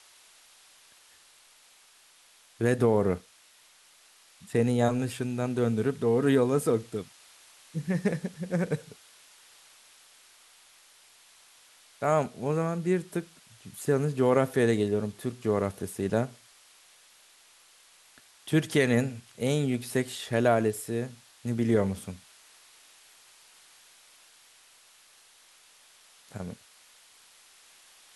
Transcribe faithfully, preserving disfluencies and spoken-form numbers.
Ve doğru. Seni yanlışından döndürüp doğru yola soktum. Tamam, o zaman bir tık yalnız coğrafyayla geliyorum. Türk coğrafyasıyla. Türkiye'nin en yüksek şelalesini biliyor musun? Tamam.